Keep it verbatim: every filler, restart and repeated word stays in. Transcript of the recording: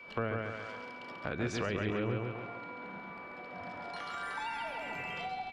Right. At this rate, you will.